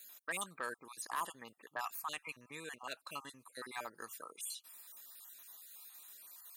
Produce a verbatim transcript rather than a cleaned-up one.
Ramberg was adamant about finding new and upcoming choreographers.